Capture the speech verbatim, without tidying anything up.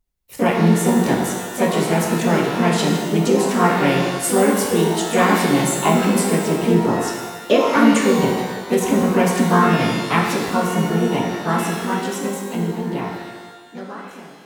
Threatening symptoms, such as respiratory depression, reduced heart rate, slurred speech, drowsiness, and constricted pupils. If untreated, this can progress to vomiting, absent pulse and breathing, loss of consciousness, and even death. Naloxone.